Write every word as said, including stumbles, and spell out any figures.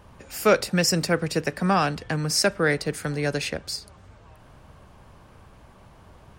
Foote misinterpreted the command and was separated from the other ships.